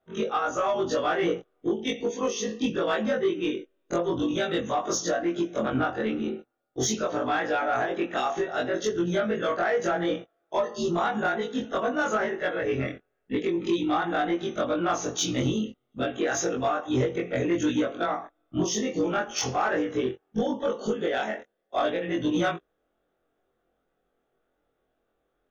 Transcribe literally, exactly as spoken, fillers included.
कि आज़ाओ जवारे उनके कुफ्र और शिर्क की गवाहियां देंगे, तब वो दुनिया में वापस जाने की तमन्ना करेंगे। उसी का फरमाया जा रहा है कि काफिर अगरचे दुनिया में लौटाए जाने और ईमान लाने की तमन्ना जाहिर कर रहे हैं, लेकिन उनके ईमान लाने की तमन्ना सच्ची नहीं, बल्कि असल बात यह है कि पहले जो ये अपना मुशरिक होना छुपा रहे थे वो उन पर खुल गया है। और अगर इन्हें दुनिया